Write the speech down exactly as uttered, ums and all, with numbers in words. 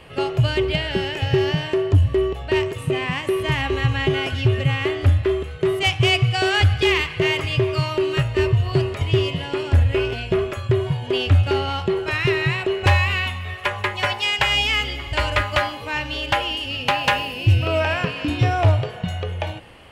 kok bodoh